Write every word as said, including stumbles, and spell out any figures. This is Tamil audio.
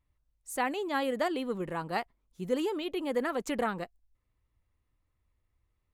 சனி ஞாயிறு தான் லீவு விடுறாங்க, இதுலயும் மீட்டிங் எதுனா வச்சிடுறாங்க.